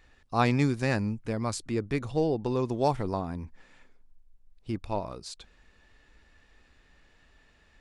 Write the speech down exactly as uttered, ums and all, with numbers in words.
I knew then there must be a big hole below the water line. He paused.